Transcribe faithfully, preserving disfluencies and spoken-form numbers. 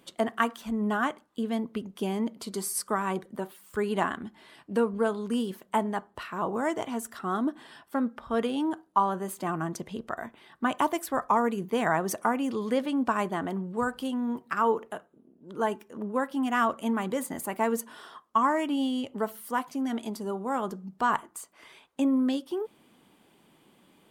And I cannot even begin to describe the freedom, the relief, and the power that has come from putting all of this down onto paper. My ethics were already there. I was already living by them and working out, like working it out in my business. Like I was already reflecting them into the world, but in making